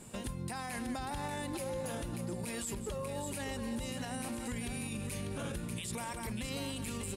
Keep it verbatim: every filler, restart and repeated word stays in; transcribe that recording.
tired mind, yeah. The whistle blows and then I'm free. It's like an angel's